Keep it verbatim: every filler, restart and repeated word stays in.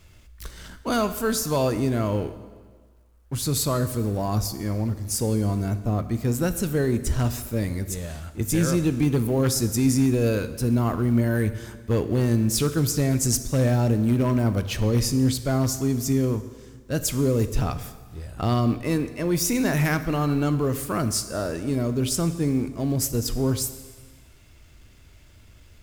Well, first of all, you know, we're so sorry for the loss. You know, I want to console you on that thought because that's a very tough thing. It's yeah, it's terrible. Easy to be divorced. It's easy to, to not remarry. But when circumstances play out and you don't have a choice and your spouse leaves you, that's really tough. Yeah. Um, and, and we've seen that happen on a number of fronts. Uh, you know, there's something almost that's worse